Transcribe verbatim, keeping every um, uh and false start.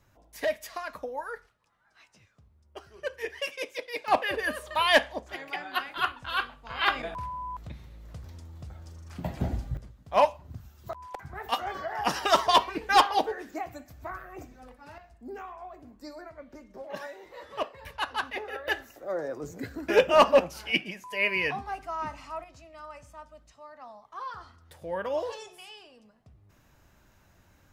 TikTok whore? I do. You know it is smile. Sorry, my mic is falling. Oh! Uh, oh no! Yes, it's fine! You wanna cut? No, I can do it. I'm a big boy. Alright, let's go. Oh, jeez, Damien. Oh my god, how did you know I slept with Tortle? Ah! Tortle? His name.